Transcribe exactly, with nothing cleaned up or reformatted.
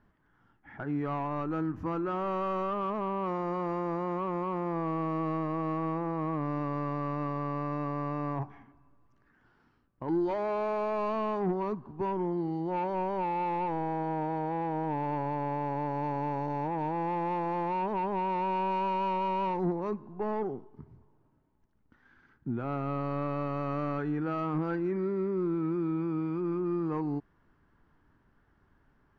حي على الفلاح. الله أكبر الله أكبر. لا إله إلا